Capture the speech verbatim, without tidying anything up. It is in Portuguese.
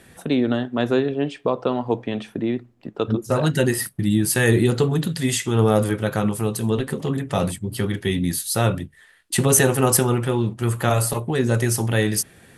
Frio, né? Mas aí a gente bota uma roupinha de frio e tá Eu tudo não tô certo. aguentando esse frio, sério. E eu tô muito triste que meu namorado veio pra cá no final de semana que eu tô gripado, tipo, que eu gripei nisso, sabe? Tipo assim, no final de semana pra eu, pra eu ficar só com eles, atenção pra eles.